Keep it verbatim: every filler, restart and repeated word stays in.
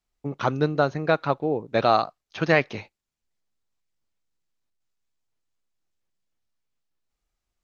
좀 갚는다 생각하고 내가 초대할게.